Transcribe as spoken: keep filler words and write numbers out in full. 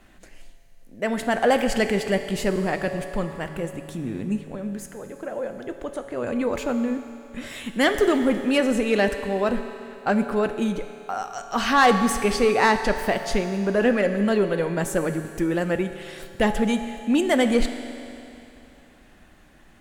De most már a leges-leges legkisebb ruhákat most pont már kezdi kinőni. Olyan büszke vagyok rá, olyan nagyobb pocakja, olyan gyorsan nő. Nem tudom, hogy mi az az életkor, amikor így a, a high büszkeség átcsap fat shamingbe, de remélem, hogy nagyon-nagyon messze vagyunk tőle, mert így, tehát, hogy így minden egyes